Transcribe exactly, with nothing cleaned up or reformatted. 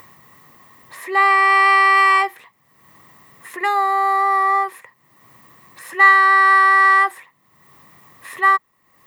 fleuve, flonfle, flafle, flafle.